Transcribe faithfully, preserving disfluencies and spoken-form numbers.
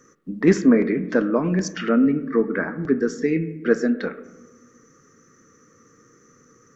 This made it the longest running program with the same presenter.